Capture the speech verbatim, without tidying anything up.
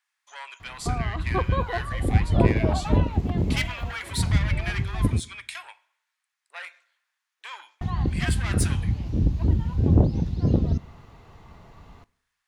well in the Bell Center in Canada, where he fights in Canada. So keep him away from somebody like Gennady Golovkin who's gonna kill him. Like, dude, here's what I tell you.